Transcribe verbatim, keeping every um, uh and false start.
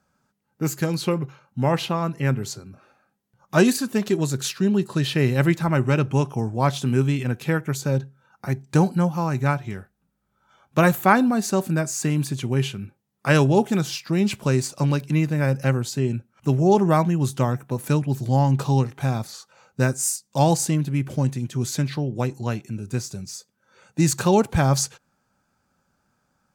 This comes from Marshawn Anderson. I used to think it was extremely cliche every time I read a book or watched a movie and a character said, "I don't know how I got here." But I find myself in that same situation. I awoke in a strange place unlike anything I had ever seen. The world around me was dark but filled with long colored paths that all seemed to be pointing to a central white light in the distance. These colored paths